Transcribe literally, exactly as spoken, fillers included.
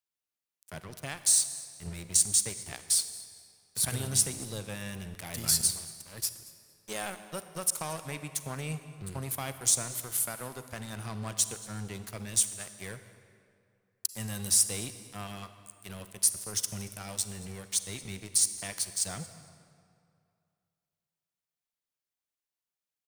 federal tax, and maybe some state tax, depending on the state you live in and guidelines. Yeah, let, let's call it maybe twenty, mm. twenty-five percent for federal, depending on how much the earned income is for that year. And then the state, uh, you know, if it's the first twenty thousand in New York State, maybe it's tax exempt.